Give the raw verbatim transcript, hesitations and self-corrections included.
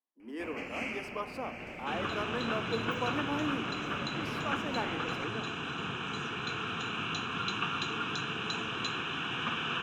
मेरो त यस वर्ष आयकर नै नतिर्नु पर्ने भयो नि। विश्वासै लागेको छैन।